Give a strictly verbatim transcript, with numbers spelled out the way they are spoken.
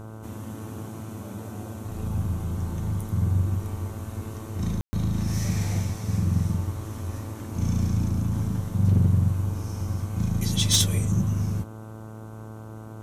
Isn't she sweet?